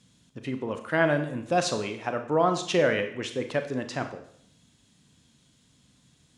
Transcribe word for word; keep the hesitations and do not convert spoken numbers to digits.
The people of Crannon in Thessaly had a bronze chariot which they kept in a temple.